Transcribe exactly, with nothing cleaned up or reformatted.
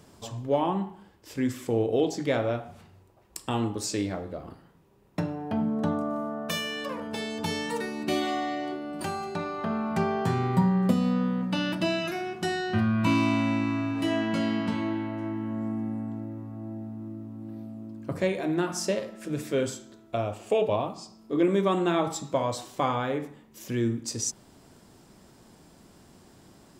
one through four all together, and we'll see how we go on. Okay, and that's it for the first uh, four bars. We're going to move on now to bars five through to six.